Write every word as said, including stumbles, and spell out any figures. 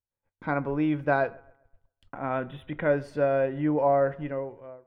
kind of believe that uh, just because uh, you are, you know, uh,